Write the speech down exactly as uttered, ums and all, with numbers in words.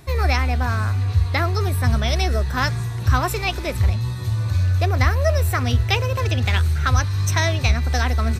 のであれば、ダンゴムシさんがマヨネーズをか買わせないことですかね。でもダンゴムシさんも一回だけ食べてみたらハマっちゃうみたいなことがあるかもしれない。